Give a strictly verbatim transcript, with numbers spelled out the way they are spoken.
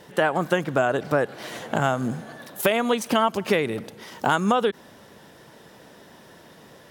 that one, think about it. But um, family's complicated. Uh, mother.